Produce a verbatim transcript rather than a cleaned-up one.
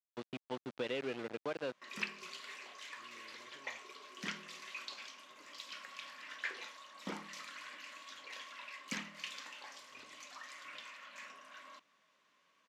tipo superhéroe, ¿lo recuerdas?